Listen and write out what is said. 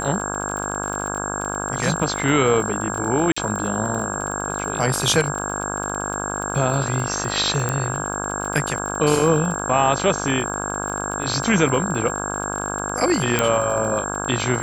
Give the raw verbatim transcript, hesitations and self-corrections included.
Hein? Okay. Juste parce que euh, bah, il est beau, il chante bien. Euh, Paris-Séchelles. Paris-Séchelles. Ok. Oh. Bah tu vois, c'est... J'ai tous les albums déjà. Ah oui. Et, euh, et je